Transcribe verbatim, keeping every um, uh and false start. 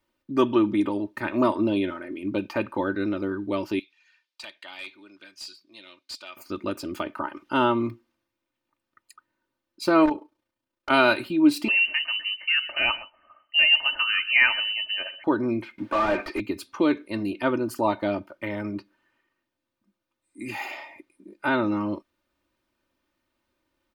the Blue Beetle kind. Well, no, you know what I mean. But Ted Kord, another wealthy tech guy who invents, you know, stuff that lets him fight crime. Um, so uh, he was stealing. Important, but it gets put in the evidence lockup, and I don't know.